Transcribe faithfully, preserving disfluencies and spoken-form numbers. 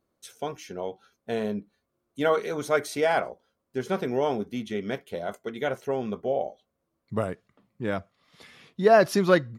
functional. And, you know, it was like Seattle. There's nothing wrong with D J Metcalf, but you got to throw him the ball. Right. Yeah. Yeah. It seems like